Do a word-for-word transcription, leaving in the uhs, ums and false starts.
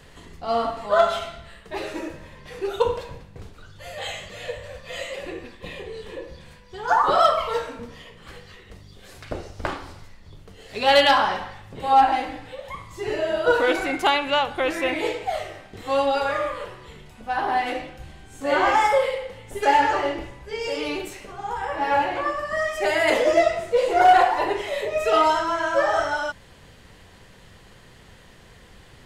Oh gosh. I got it on. One, two. Kirsten, time's up, Kirsten. Three, four, five, six, six seven, eight, nine, ten, eleven, twelve.